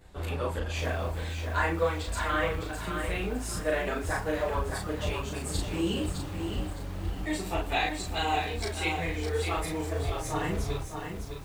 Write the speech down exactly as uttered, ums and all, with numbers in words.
Over the show. I'm going to time a few things so that I know exactly how long this quick change needs to be. Here's a fun fact. Uh, State Rangers are responsible for the signs with signs with